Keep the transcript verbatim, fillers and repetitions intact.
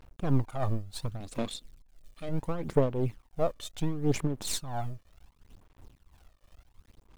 "Come, come," said Athos, "I am quite ready. What do you wish me to sign?"